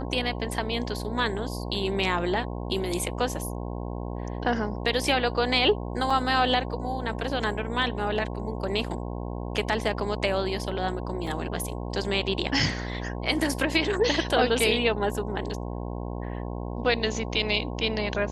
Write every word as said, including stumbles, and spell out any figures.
tiene pensamientos humanos y me habla y me dice cosas. Ajá. Pero si hablo con él, no va- me va a hablar como una persona normal, me va a hablar como un conejo. ¿Qué tal sea como te odio, solo dame comida o algo así? Entonces me heriría. Entonces prefiero hablar todos los Ok. idiomas humanos. Bueno, sí tiene, tiene razón.